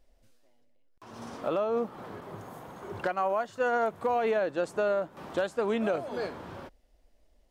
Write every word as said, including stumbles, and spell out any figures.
Hello? Can I wash the car here? Just the, just the window?